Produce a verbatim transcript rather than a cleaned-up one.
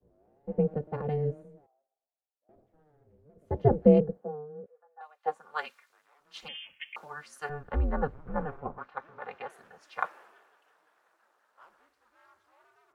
I think that that is such a big thing, even though it doesn't like change the course. And I mean, none of none of what we're talking about, I guess, in this chapter